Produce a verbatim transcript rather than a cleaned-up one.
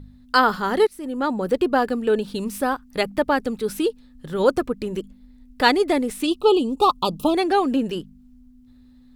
ఆ horror cinema మొదటి భాగంలోని హింస, రక్తపాతం చూసి రోత పుట్టింది, కానీ దాని సీక్వెల్ ఇంకా అధ్వాన్నంగా ఉండింది.